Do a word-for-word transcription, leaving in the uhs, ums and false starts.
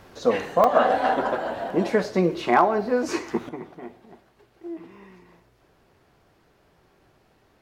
so far. Interesting challenges.